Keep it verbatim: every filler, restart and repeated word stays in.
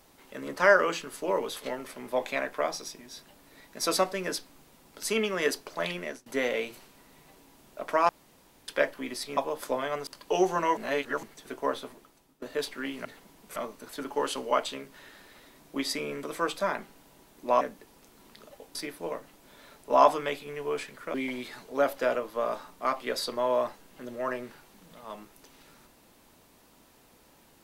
And the entire ocean floor was formed from volcanic processes. And so something as seemingly as plain as day, a process expect we to see lava flowing on this over and over through the course of the history, you know, through the course of watching, we've seen for the first time lava sea floor, lava making new ocean crust. We left out of uh, Apia, Samoa in the morning. Um,